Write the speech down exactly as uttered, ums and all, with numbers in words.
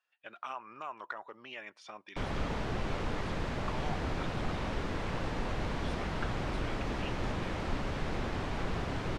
en annan och kanske mer intressant illustration.